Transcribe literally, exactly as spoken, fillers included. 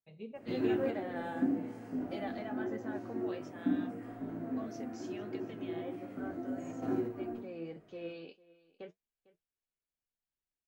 Era, era, era más esa, como esa concepción que tenía él de pronto de, de creer que, que el